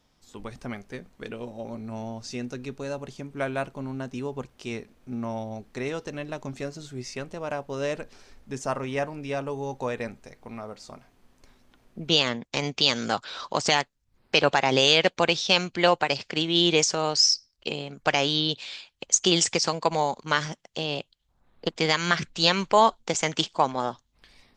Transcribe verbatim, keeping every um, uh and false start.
supuestamente, pero no siento que pueda, por ejemplo, hablar con un nativo porque no creo tener la confianza suficiente para poder desarrollar un diálogo coherente con una persona. Bien, entiendo. O sea, pero para leer, por ejemplo, para escribir esos, eh, por ahí, skills que son como más, eh, que te dan más tiempo, te sentís cómodo.